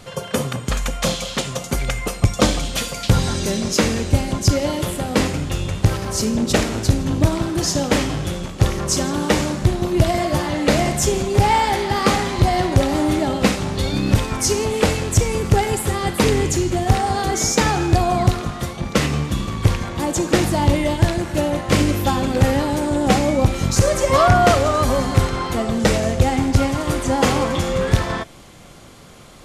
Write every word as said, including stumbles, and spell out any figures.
跟着感觉走，紧抓着梦的手，脚步越来越轻，越来越温柔，轻轻挥洒自己的笑容，爱情会在任何地方留。书姐，跟着感觉走。